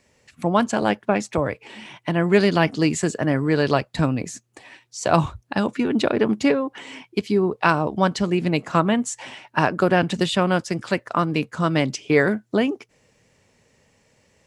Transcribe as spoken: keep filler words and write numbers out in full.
For once, I liked my story. And I really liked Lisa's, and I really liked Tony's. So I hope you enjoyed them too. If you uh, want to leave any comments, uh, go down to the show notes and click on the comment here link.